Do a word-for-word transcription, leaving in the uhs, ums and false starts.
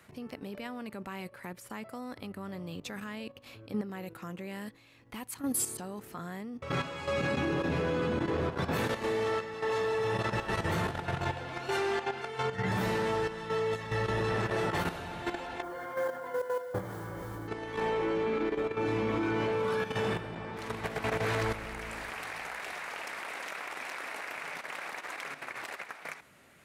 I think that maybe I want to go buy a Krebs cycle and go on a nature hike in the mitochondria. That sounds so fun.